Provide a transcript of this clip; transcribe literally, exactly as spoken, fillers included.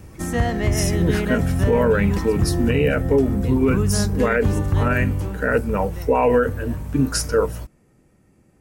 Significant flora includes mayapple, bullets, wild lupine, cardinal flower, and pink turf.